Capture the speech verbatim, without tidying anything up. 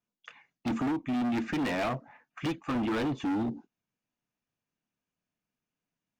Die Fluglinie Finnair fliegt von Joensuu